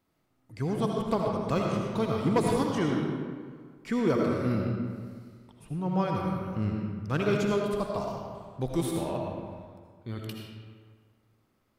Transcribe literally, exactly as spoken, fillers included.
餃子食ったのがだいじゅっかいなの。今さんじゅうきゅうやけど、うん、そんな前なの、うん、何が一番きつかった？僕っすか？いや、